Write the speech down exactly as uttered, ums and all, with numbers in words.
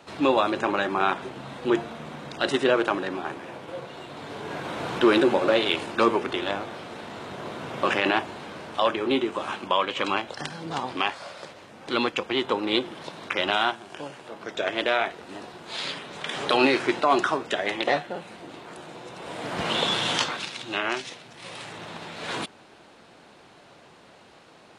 เมื่อวานไปทำอะไรมาเมื่ออาทิตย์ที่แล้วไปทำอะไรมาตัวเองต้องบอกได้เองโดยปกติแล้วโอเคนะเอาเดี๋ยวนี้ดีกว่าเบาเลยใช่ไหมเบาไหมเรามาจบไปที่ตรงนี้โอเคนะต้องเข้าใจให้ได้ตรงนี้คือต้องเข้าใจให้ได้นะ